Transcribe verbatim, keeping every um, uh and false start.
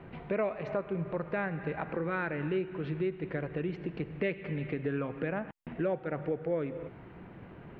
Però è stato importante approvare le cosiddette caratteristiche tecniche dell'opera. L'opera può poi